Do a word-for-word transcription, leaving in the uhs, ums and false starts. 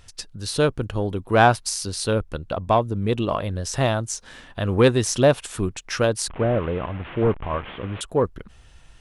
The serpent holder grasps the serpent above the middle in his hands, and with his left foot treads squarely on the foreparts of the scorpion.